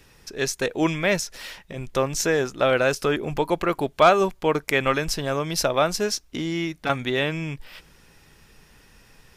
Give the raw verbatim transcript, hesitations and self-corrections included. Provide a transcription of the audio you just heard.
este un mes. Entonces la verdad estoy un poco preocupado porque no le he enseñado mis avances y también